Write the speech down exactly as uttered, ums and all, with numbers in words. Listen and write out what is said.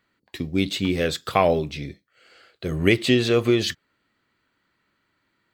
to which he has called you, the riches of his